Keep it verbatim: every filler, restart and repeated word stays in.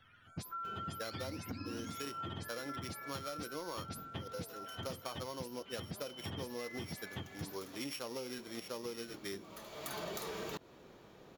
Ya ben e, şey herhangi bir ihtimal vermedim ama e, süper kahraman olma, ya süper güçlü olmalarını istedim film boyunca. İnşallah öyledir, inşallah öyledir diyelim.